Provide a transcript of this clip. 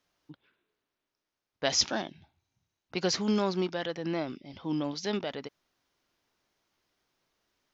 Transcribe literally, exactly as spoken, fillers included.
Best friend. Because who knows me better than them, and who knows them better than